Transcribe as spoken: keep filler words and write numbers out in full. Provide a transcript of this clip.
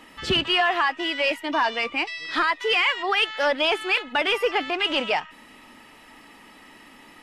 चींटी और हाथी रेस में भाग रहे थे। हाथी है वो एक रेस में बड़े से गड्ढे में गिर गया।